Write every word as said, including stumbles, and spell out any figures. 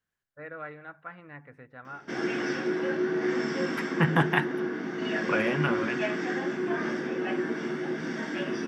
Pero hay una página que se llama Wikipedia. Bueno, bueno.